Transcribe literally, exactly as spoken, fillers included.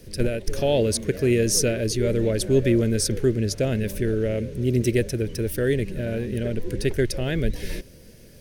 to that call as quickly as uh, as you otherwise will be when this improvement is done. If you're uh, needing to get to the to the ferry, uh, you know, at a particular time, and